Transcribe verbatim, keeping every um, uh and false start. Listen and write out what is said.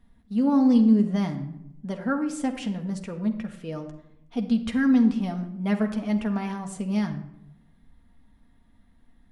You only knew then that her reception of Mister Winterfield had determined him never to enter my house again.